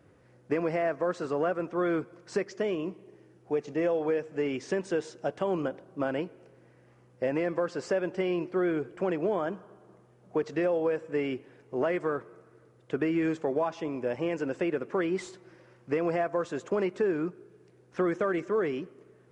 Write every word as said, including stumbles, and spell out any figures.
Then we have verses eleven through sixteen, which deal with the census atonement money. And then verses seventeen through twenty-one, which deal with the laver to be used for washing the hands and the feet of the priest. Then we have verses twenty-two through thirty-three,